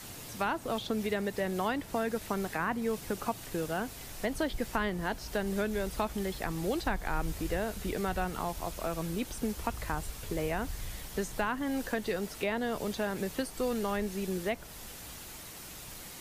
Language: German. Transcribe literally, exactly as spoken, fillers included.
Das war's auch schon wieder mit der neuen Folge von Radio für Kopfhörer. Wenn es euch gefallen hat, dann hören wir uns hoffentlich am Montagabend wieder, wie immer dann auch auf eurem liebsten Podcast-Player. Bis dahin könnt ihr uns gerne unter Mephisto neun sieben sechs